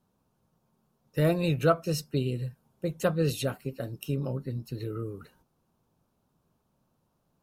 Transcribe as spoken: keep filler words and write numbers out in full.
Then he dropped the spade, picked up his jacket and came out into the road.